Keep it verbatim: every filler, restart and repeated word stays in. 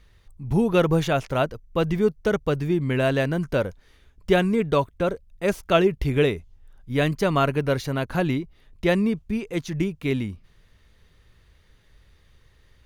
भूगर्भशास्त्रात पदव्युत्तर पदवी मिळाल्यानंतर त्यांनी डॉक्टर एस.काळी ठिगळे यांच्या मार्गदर्शनाखाली त्यांनी पी.एच.डी. केली.